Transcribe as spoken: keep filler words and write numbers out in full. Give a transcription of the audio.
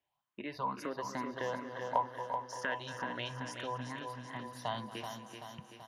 It is also the center of study for many historians and scientists.